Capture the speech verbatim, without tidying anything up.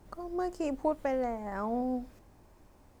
ก็เมื่อกี้พูดไปแล้ว